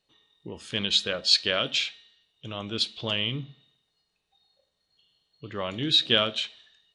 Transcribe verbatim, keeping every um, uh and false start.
we'll finish that sketch. And on this plane, we'll draw a new sketch.